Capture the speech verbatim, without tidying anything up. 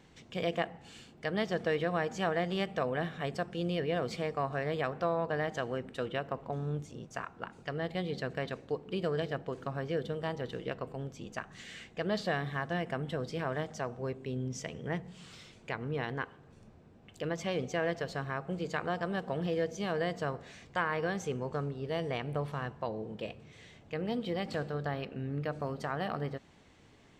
吉一吉。咁咧就對咗位之後咧，呢一度咧喺側邊呢度一路車過去咧，有多嘅咧就會做咗一個公子閘啦。咁咧跟住就繼續撥呢度咧就撥過去，呢度中間就做咗一個公子閘。咁咧上下都係咁做之後咧，就會變成咧咁樣啦。咁啊車完之後咧就上下有公子閘啦。咁啊拱起咗之後咧就戴嗰陣時冇咁易咧舐到塊布嘅。咁跟住咧就到第五個步驟咧，我哋就